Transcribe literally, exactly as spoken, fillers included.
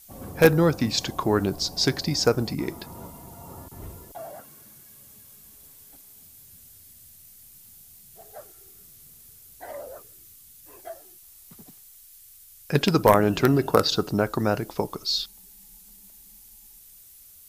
Head northeast to coordinates sixty seventy-eight. Enter the barn and turn the quest to the necromantic focus.